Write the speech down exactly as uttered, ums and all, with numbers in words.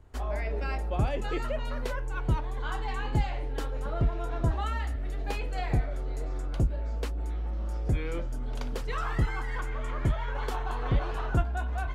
All right, five. Five? On it, on it. Come on, come on. Put your face there. Two.